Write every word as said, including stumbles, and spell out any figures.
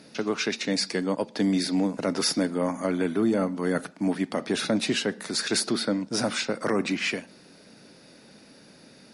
Naszego chrześcijańskiego optymizmu radosnego, alleluja, bo jak mówi papież Franciszek, z Chrystusem zawsze rodzi się.